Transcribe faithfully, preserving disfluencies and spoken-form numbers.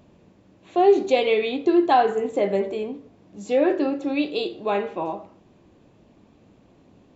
first January two thousand seventeen zero two three eight one four